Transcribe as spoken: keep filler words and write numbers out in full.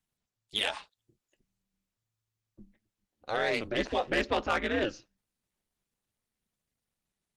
Yeah. All right. So baseball, baseball talk it is.